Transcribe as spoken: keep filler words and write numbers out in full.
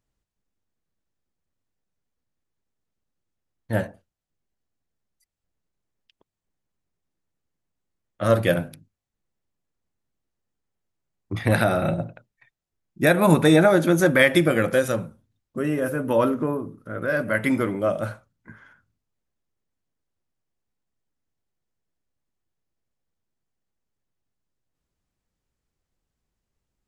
है। और क्या। हाँ। यार वो होता ही है ना, बचपन से बैट ही पकड़ता है सब। कोई ऐसे बॉल को, अरे बैटिंग करूंगा।